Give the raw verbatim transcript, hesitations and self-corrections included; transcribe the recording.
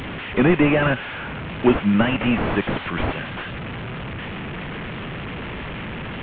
and Indiana was ninety-six percent.